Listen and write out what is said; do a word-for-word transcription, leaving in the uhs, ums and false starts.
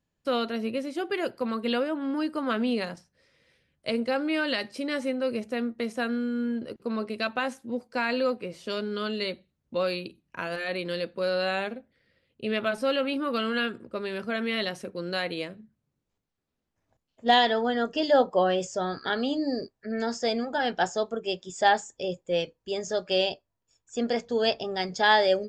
otras y qué sé yo, pero como que lo veo muy como amigas. En cambio, la China siento que está empezando, como que capaz busca algo que yo no le voy a dar y no le puedo dar. Y me pasó lo mismo con una, con mi mejor amiga de la secundaria. Claro, bueno, qué loco eso. A mí, n- no sé, nunca me pasó porque quizás este, pienso que siempre estuve enganchada de un